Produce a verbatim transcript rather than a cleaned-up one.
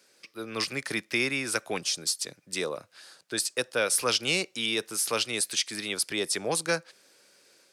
нужны критерии законченности дела. То есть это сложнее, и это сложнее с точки зрения восприятия мозга.